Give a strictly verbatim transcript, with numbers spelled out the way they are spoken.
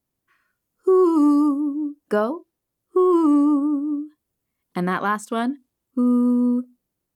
Ooh, go, ooh. And that last one, ooh.